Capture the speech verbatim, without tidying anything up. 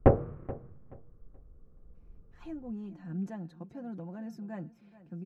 하얀 공이 담장 저편으로 넘어가는 순간 경기